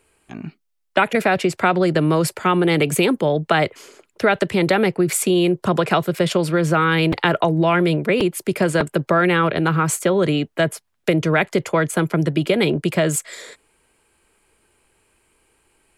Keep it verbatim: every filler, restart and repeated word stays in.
Doctor Fauci is probably the most prominent example, but throughout the pandemic, we've seen public health officials resign at alarming rates because of the burnout and the hostility that's been directed towards them from the beginning. Because